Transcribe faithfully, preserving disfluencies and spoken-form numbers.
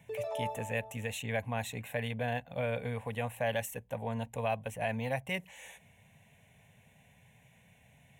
kétezer-tízes évek második felében ő hogyan fejlesztette volna tovább az elméletét.